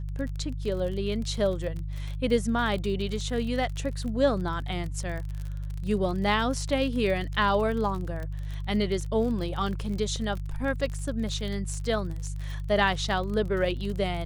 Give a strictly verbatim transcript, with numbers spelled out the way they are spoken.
particularly in children. It is my duty to show you that Trix will not answer. You will now stay here an hour longer, and it is only on condition of perfect submission and stillness that I shall liberate you then.